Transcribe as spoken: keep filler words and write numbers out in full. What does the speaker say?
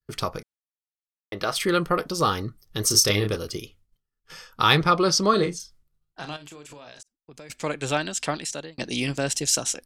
topics: industrial and product design and sustainability. I'm Pablo Samoiles. And I'm George Wyatt. We're both product designers currently studying at the University of Sussex.